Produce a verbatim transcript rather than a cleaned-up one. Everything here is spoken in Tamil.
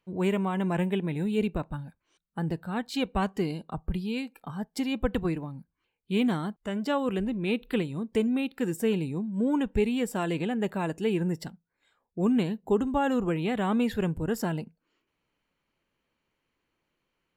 உயரமான மரங்கள் மேலேயும் ஏறி பார்ப்பாங்க. அந்த காட்சியை பார்த்து அப்படியே ஆச்சரியப்பட்டு போயிடுவாங்க. ஏன்னா தஞ்சாவூர்லேருந்து மேற்குலையும் தென்மேற்கு திசையிலையும் மூணு பெரிய சாலைகள் அந்த காலத்தில் இருந்துச்சான். ஒன்று கொடும்பாலூர் வழியாக ராமேஸ்வரம் போகிற சாலை,